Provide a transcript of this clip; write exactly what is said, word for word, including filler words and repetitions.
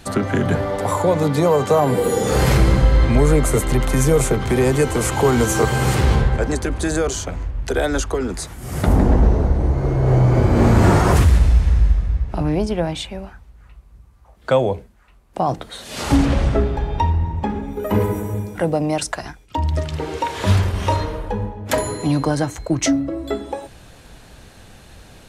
Ступили. По ходу дела там мужик со стриптизершей, переодетый в школьницу. Это не стриптизерша, это реально школьница. А вы видели вообще его? Кого? Палтус. Рыба мерзкая. У нее глаза в кучу.